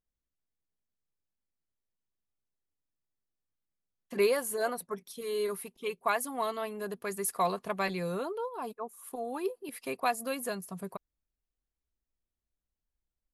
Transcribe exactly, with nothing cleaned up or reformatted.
Três anos, porque eu fiquei quase um ano ainda depois da escola trabalhando, aí eu fui e fiquei quase dois anos, então foi quase...